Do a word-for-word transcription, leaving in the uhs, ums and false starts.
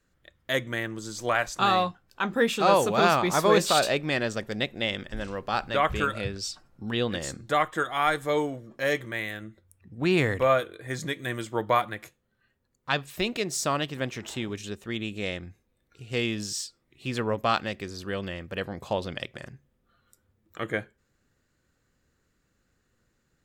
Eggman was his last name. Oh, I'm pretty sure that's oh, supposed wow. to be switched. I've always thought Eggman as like the nickname, and then Robotnik Doctor being his real name. Doctor Ivo Eggman. Weird. But his nickname is Robotnik. I think in Sonic Adventure two, which is a three D game, his he's a Robotnik is his real name, but everyone calls him Eggman. Okay.